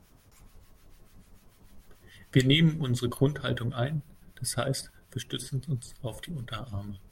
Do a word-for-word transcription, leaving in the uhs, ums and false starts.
Wir nehmen unsere Grundhaltung ein, das heißt, wir stützen uns auf die Unterarme.